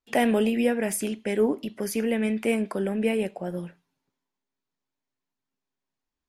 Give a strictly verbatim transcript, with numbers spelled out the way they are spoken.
Habita en Bolivia, Brasil, Perú y posiblemente en Colombia y Ecuador.